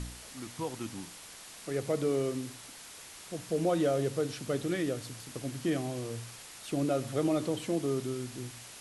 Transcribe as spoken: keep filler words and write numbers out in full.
le port de douze. Il n'y a pas de... Pour moi, il y a, il y a pas, je ne suis pas étonné, c'est pas compliqué. Hein. Si on a vraiment l'intention de, de, de,